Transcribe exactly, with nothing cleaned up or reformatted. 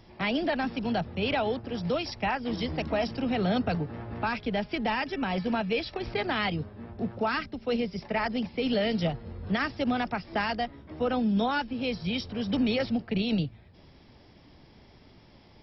Ainda na segunda-feira, outros dois casos de sequestro relâmpago. Parque da Cidade, mais uma vez, foi cenário. O quarto foi registrado em Ceilândia. Na semana passada, foram nove registros do mesmo crime.